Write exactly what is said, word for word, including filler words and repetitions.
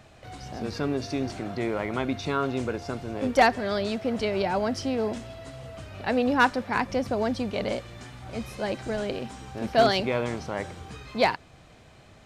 So. so it's something that students can do. Like, it might be challenging, but it's something that... Definitely, you can do, yeah. Once you, I mean, you have to practice, but once you get it, it's like really and fulfilling. It comes together and it's like... Yeah.